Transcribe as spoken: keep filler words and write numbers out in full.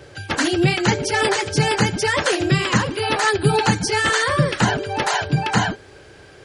नी मैं नचा नचा नचा नी मैं आगे वांगू बचा